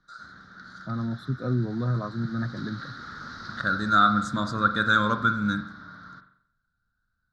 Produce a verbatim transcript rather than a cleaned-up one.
انا مبسوط قوي والله العظيم ان انا كلمتك. خلينا اعمل اسمع صوتك كده تاني ورب ان